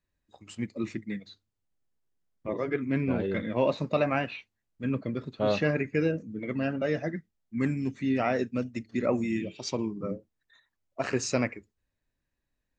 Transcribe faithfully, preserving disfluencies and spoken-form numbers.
خمسمية ألف جنيه مثلا. فالراجل ده منه كان، هو أصلا طالع معاش، منه كان بياخد فلوس اه. شهري كده من غير ما يعمل أي حاجة، ومنه في عائد مادي كبير قوي حصل آه، آخر السنة كده.